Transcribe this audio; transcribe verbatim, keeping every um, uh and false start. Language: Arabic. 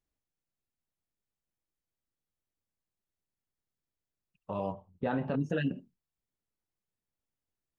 اه يعني انت مثلا.